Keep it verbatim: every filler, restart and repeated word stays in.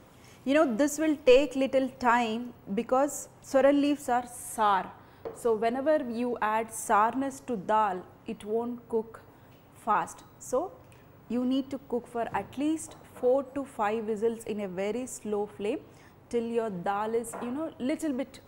You know, this will take little time because sorrel leaves are sour. So, whenever you add sourness to dal, it will not cook fast. So, you need to cook for at least four to five whistles in a very slow flame till your dal is, you know, little bit